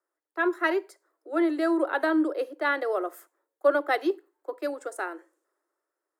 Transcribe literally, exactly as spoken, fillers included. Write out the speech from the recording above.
Tamharit woni lewru adandu e hitande wolof, kono kadi ko kewu cosaan.